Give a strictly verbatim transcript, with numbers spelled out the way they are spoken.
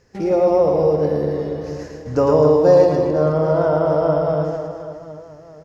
fiore dove nasce